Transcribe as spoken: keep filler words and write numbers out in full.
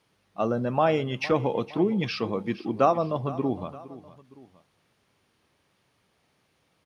Але немає нічого отруйнішого від удаваного друга.